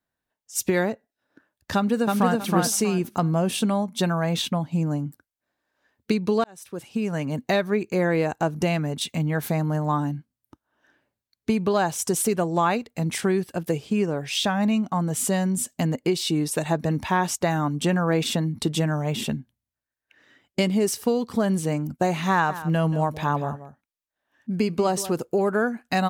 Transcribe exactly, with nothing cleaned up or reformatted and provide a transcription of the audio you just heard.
Spirit, come to the come front to, the to front receive front. emotional generational healing. Be blessed with healing in every area of damage in your family line. Be blessed to see the light and truth of the healer shining on the sins and the issues that have been passed down generation to generation. In His full cleansing, they have, have no, no more power. power. Be blessed with order and